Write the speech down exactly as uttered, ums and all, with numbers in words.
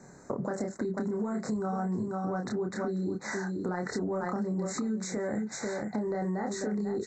what I've been working on, what would we like to work on in the future, and then naturally